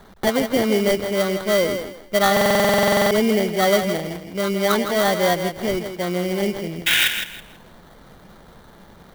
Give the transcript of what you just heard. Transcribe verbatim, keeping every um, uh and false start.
Every family makes their own clothes, but I have women as well as men,